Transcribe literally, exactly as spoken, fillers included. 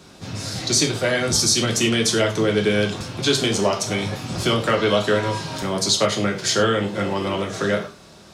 To see the fans, to see my teammates react the way they did, it just means a lot to me. I feel incredibly lucky right now. You know, it's a special night for sure, and, and one that I'll never forget.